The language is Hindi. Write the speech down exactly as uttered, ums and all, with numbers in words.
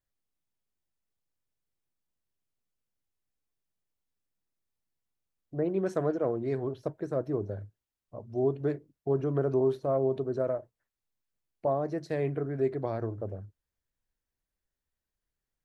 नहीं नहीं, मैं समझ रहा हूँ, ये हो सबके साथ ही होता है। अब वो तो बे- वो जो मेरा दोस्त था वो तो बेचारा पांच या छह इंटरव्यू दे के बाहर होता था।